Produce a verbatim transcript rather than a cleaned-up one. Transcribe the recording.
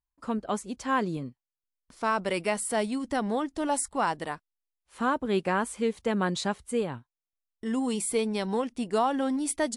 kommt aus Italien. Fabregas aiuta molto la squadra. Fabregas hilft der Mannschaft sehr. Lui segna molti gol ogni stagione.